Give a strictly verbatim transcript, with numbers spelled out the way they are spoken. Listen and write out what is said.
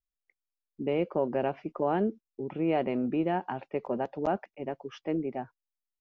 Beheko grafikoan urriaren bira arteko datuak erakusten dira.